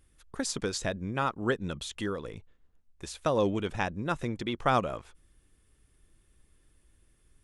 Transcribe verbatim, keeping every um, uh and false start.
If Chrysippus had not written obscurely, this fellow would have had nothing to be proud of.